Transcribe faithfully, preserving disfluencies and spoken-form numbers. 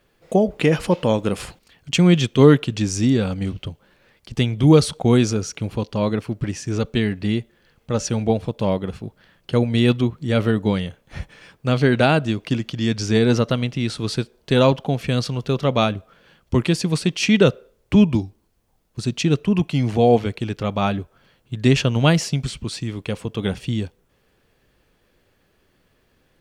qualquer fotógrafo. Eu tinha um editor que dizia, Hamilton, que tem duas coisas que um fotógrafo precisa perder para ser um bom fotógrafo, que é o medo e a vergonha. Na verdade, o que ele queria dizer é exatamente isso, você ter autoconfiança no teu trabalho. Porque se você tira tudo, você tira tudo que envolve aquele trabalho e deixa no mais simples possível, que é a fotografia,